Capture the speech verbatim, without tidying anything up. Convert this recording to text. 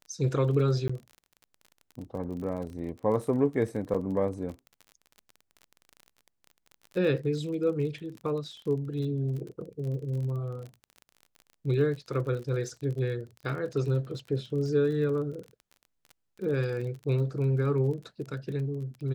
Central do Brasil. Central do Brasil. Fala sobre o que, Central do Brasil? É, resumidamente, ele fala sobre u- uma mulher que o trabalho dela é escrever cartas, né, para as pessoas, e aí ela é, encontra um garoto que está querendo